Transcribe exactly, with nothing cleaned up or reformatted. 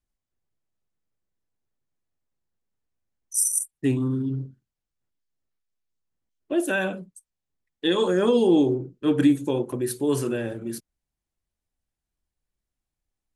Sim. Pois é. Eu, eu, eu brinco com, com a minha esposa, né? Minha